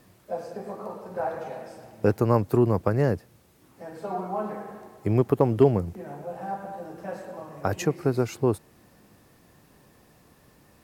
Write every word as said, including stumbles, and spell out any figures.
Это нам трудно понять. И мы потом думаем, а что произошло